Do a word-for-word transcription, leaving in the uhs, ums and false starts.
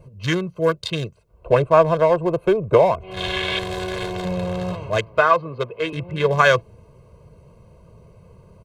June fourteenth, twenty-five hundred dollars worth of food gone. Like thousands of A E P Ohio